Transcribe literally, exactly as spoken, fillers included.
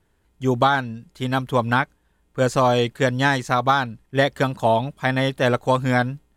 อยู่บ้านที่น้ำท่วมหนักเพื่อซอยเคลื่อนย้ายชาวบ้านและเครื่องของภายในแต่ละครัวเรือน